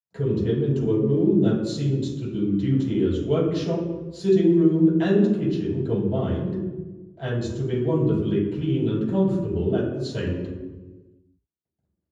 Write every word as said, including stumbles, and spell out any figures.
Could him into a room that seemed to do duty as workshop, sitting room, and kitchen combined, and to be wonderfully clean and comfortable at the same time.